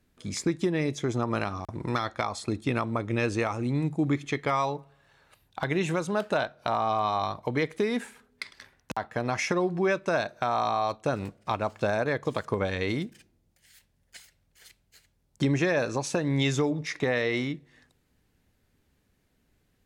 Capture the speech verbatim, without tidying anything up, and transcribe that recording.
kyslitiny, což znamená nějaká slitina magnézia hliníku bych čekal. A když vezmete a, objektiv, tak našroubujete a, ten adaptér jako takovej. Tím, že je zase nizoučkej,